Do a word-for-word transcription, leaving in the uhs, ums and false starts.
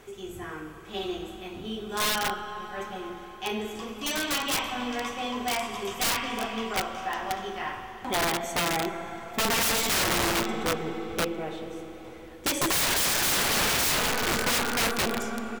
his um, paintings, and he loved the first painting. And the feeling I get from the first painting class is exactly what he wrote about, what he got. That's sorry. For my big brushes. This is